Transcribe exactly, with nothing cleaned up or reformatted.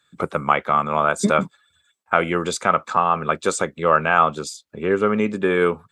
put the mic on and all that stuff, mm-hmm. how you were just kind of calm and like, just like you are now, just like, here's what we need to do.